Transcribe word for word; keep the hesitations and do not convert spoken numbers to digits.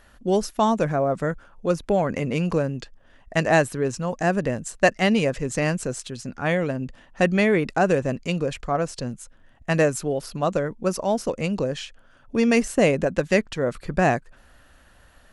Wolfe's father, however, was born in England, and as there is no evidence that any of his ancestors in Ireland had married other than English Protestants, and as Wolfe's mother was also English, we may say that the victor of Quebec